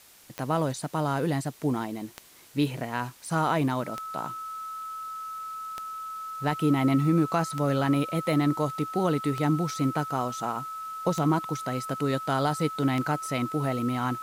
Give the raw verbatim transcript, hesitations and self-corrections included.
että valoissa palaa yleensä punainen. Vihreää saa aina odottaa. Väkinäinen hymy kasvoillani etenen kohti puolityhjän bussin takaosaa. Osa matkustajista tuijottaa lasittunein katsein puhelimiaan,